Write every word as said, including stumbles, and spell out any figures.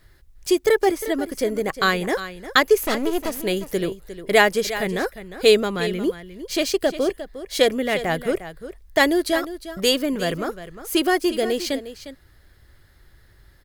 చిత్ర పరిశ్రమకు చెందిన ఆయన అతి సన్నిహిత స్నేహితులు రాజేష్ ఖన్నా, హేమమాలిని, శశి కపూర్, షర్మిలా ఠాగూర్, తనూజ, దేవేన్ వర్మ, శివాజీ గణేశన్.